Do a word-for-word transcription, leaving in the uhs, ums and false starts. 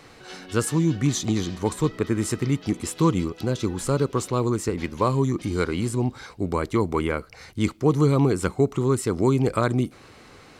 За свою більш ніж двохсотп'ятдесятилітню історію наші гусари прославилися відвагою і героїзмом у багатьох боях. Їх подвигами захоплювалися воїни армій